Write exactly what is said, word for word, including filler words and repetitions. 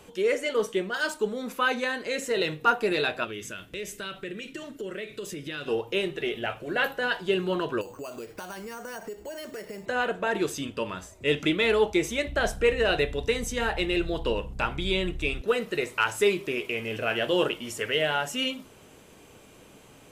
que es de los que más común fallan, es el empaque de la cabeza. Esta permite un correcto sellado entre la culata y el monobloc. Cuando está dañada se pueden presentar varios síntomas. El primero, que sientas pérdida de potencia en el motor. También que encuentres aceite en el radiador y se vea así.